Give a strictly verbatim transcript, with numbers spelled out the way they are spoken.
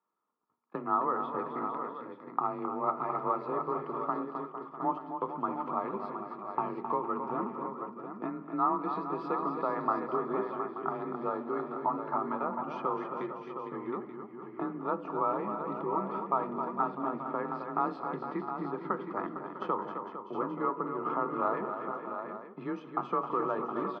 ten hours, I think. I, wa I was able to find most of my files. I recovered them. And now this is the second time I do this, and I do it on camera to show it to you. And that's why it won't find as many files as it did in the first time. So, when you open your hard drive, use a software like this.